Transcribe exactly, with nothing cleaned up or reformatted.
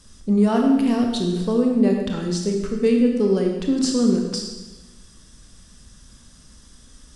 In yachting caps and flowing neckties, they pervaded the lake to its limits.